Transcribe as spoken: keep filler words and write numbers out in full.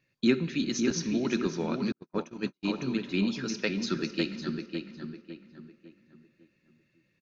Irgendwie ist es Mode geworden, Autoritäten mit wenig Respekt zu begegnen.